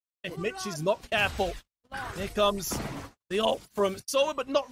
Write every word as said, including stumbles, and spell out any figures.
Mitch is not careful. Here comes the ult from Solo, but not